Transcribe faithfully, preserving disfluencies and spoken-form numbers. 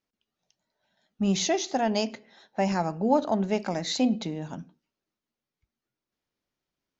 Myn suster en ik wy hawwe goed ûntwikkelde sintuigen.